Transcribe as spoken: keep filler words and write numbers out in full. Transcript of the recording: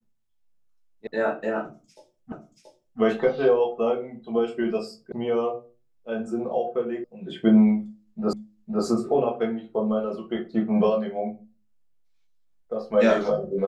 Ja, ja. Weil ich könnte ja auch sagen, zum Beispiel, dass mir ein Sinn auferlegt und ich bin, das, das ist unabhängig von meiner subjektiven Wahrnehmung, dass mein ja. Leben einen Sinn